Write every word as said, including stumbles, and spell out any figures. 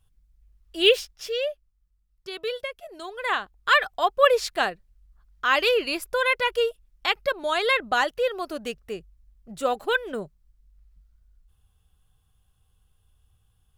ইস, ছিঃ! টেবিলটা কি নোংরা আর অপরিষ্কার, আর এই রেস্তোরাঁটাকেই একটা ময়লার বালতির মতো দেখতে। জঘন্য!